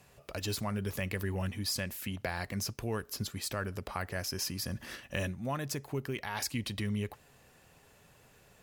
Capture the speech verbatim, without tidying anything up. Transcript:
I just wanted to thank everyone who sent feedback and support since we started the podcast this season, and wanted to quickly ask you to do me a